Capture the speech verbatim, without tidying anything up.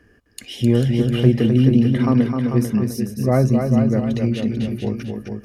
Here he played the leading comic presence, rising in reputation for